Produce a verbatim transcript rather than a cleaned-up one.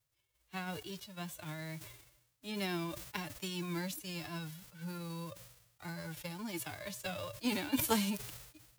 how each of us are, you know, at the mercy of who our families are. So, you know, it's like